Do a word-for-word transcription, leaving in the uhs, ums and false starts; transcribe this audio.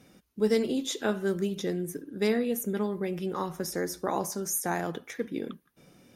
Within each of the legions, various middle-ranking officers were also styled tribune.